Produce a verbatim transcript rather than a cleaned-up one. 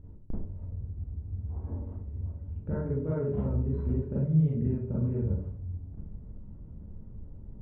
Как избавиться от гистерэктомии без таблеток?